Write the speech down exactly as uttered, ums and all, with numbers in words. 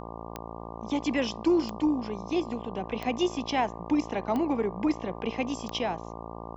Я тебя жду, жду уже, ездил туда, приходи сейчас, быстро, кому говорю, быстро, приходи сейчас.